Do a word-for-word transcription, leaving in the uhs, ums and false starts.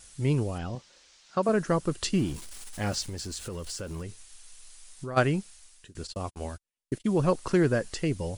Meanwhile, how about a drop of tea? Asked Missus Phillips suddenly. Roddy, to the sophomore, if you will help clear that table,